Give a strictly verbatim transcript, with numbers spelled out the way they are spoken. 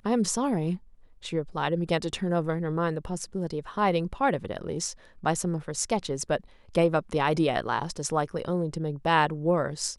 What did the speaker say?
"I am sorry," she replied, and began to turn over in her mind the possibility of hiding part of it, at least, by some of her sketches, but gave up the idea at last as likely only to make bad worse.